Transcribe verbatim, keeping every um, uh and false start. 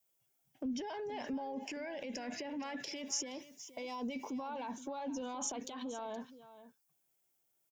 John Moncure est un fervent chrétien, ayant découvert la foi durant sa carrière.